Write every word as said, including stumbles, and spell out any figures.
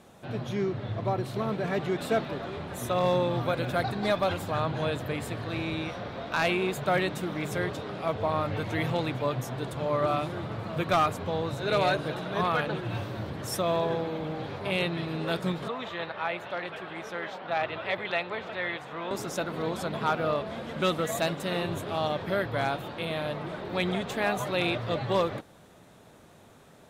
What did you about Islam that had you accepted? So what attracted me about Islam was basically I started to research upon the three holy books, the Torah, the Gospels, and the Quran. So in the conclusion, I started to research that in every language there's rules, a set of rules on how to build a sentence, a paragraph, and when you translate a book